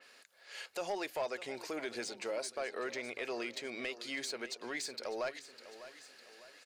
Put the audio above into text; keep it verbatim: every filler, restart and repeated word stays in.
The Holy Father concluded his address by urging Italy to make use of its recent elect